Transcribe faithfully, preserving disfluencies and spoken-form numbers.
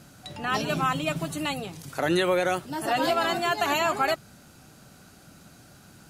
नालियाँ भालियाँ कुछ नहीं है। खरंजे वगैरह खरंजे वगैरह तो है खड़े